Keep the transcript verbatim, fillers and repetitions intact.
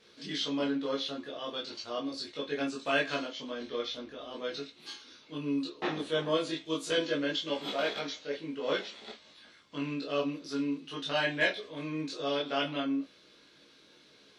die schon mal in Deutschland gearbeitet haben. Also ich glaube, der ganze Balkan hat schon mal in Deutschland gearbeitet. Und ungefähr neunzig Prozent der Menschen auf dem Balkan sprechen Deutsch und ähm, sind total nett und äh, laden dann